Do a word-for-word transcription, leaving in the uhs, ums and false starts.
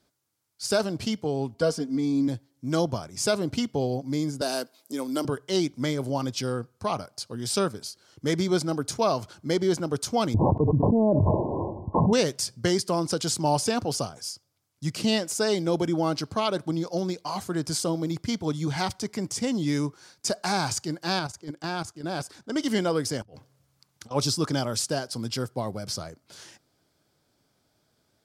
Seven people doesn't mean nobody. Seven people means that, you know, number eight may have wanted your product or your service. Maybe it was number twelve. Maybe it was number twenty. But you can't quit based on such a small sample size. You can't say nobody wanted your product when you only offered it to so many people. You have to continue to ask and ask and ask and ask. Let me give you another example. I was just looking at our stats on the Jerf Bar website.